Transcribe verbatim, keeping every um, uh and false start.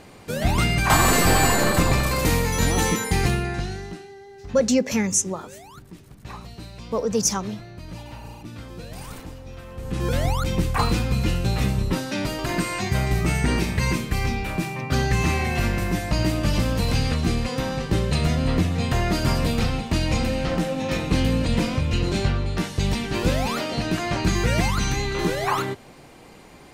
What do your parents love? What would they tell me?